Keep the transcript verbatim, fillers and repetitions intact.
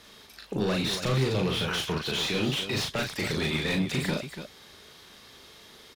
La història de les exportacions és pràcticament idèntica